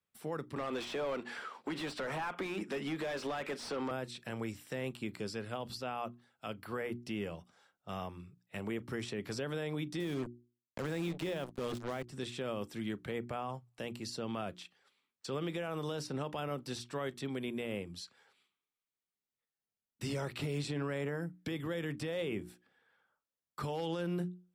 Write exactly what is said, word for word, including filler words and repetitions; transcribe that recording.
for to put on the show, and we just are happy that you guys like it so much, and we thank you because it helps out a great deal, um, and we appreciate it because everything we do, everything you give goes right to the show through your PayPal. Thank you so much. So let me go down the list and hope I don't destroy too many names. The Arcasian Raider, Big Raider Dave, Colin